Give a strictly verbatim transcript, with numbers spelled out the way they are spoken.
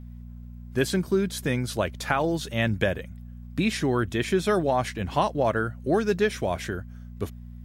This includes things like towels and bedding. Be sure dishes are washed in hot water or the dishwasher